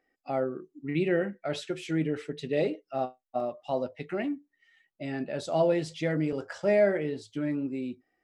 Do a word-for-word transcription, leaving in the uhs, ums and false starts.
our reader, our scripture reader for today, uh, uh, Paula Pickering. And as always, Jeremy LeClaire is doing the